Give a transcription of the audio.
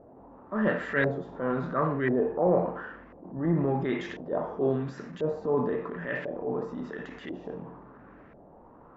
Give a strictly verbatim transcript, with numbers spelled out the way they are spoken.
I had friends whose parents downgraded or remortgaged their homes just so they could have an overseas education.